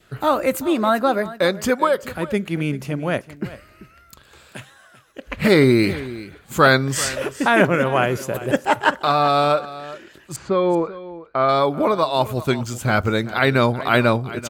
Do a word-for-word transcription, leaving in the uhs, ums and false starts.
Oh, it's me, oh, Molly it's Glover. Me, Molly Glover. And Tim Wick. Tim I think you mean Tim Wick. Tim Wick. Hey, friends. I don't know why I said that. Uh, so, uh, one of the awful things that's happening, I know, I know, it's